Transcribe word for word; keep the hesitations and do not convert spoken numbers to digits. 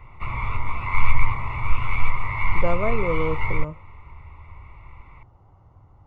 давай милохина